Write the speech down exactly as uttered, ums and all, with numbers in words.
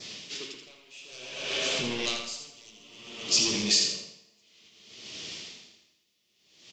Spotykamy się na co dzień z jednej strony.